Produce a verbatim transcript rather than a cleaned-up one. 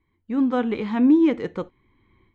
ينظر لأهمية التطبيق